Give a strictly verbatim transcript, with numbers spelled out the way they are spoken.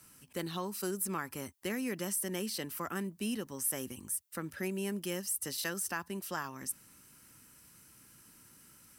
Then Whole Foods Market. They're your destination for unbeatable savings. From premium gifts to show-stopping flowers.